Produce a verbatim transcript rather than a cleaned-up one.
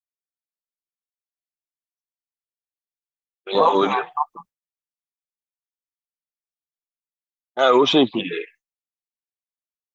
E, öyle. Ha, o şekilde.